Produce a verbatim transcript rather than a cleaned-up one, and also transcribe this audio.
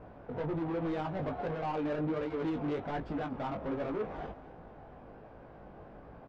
பகுதி முழுமையாக பக்தர்களால் நிரம்பியுடைய வெளியக்கூடிய காட்சி தான் காணப்படுகிறது.